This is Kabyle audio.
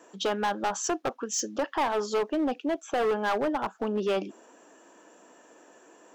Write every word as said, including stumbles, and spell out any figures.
Ǧamal Laseb akked Seddiq Ɛeẓẓugen akken ad d-tawi awal ɣef wungal-a.